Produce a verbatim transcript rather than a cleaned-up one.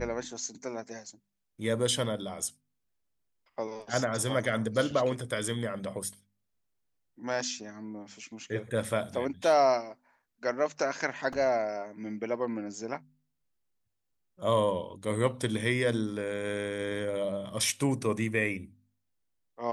يا باشا، بس انت اللي هتعزم. يا باشا انا اللي عازم. خلاص انا عازمك اتفقنا، عند مفيش بلبع وانت مشكلة. تعزمني عند حسني. ماشي يا عم، مفيش مشكلة. اتفقنا طب يا انت باشا. جربت اخر حاجة من بلبن منزلها؟ اه جربت اللي هي القشطوطة دي باين. اه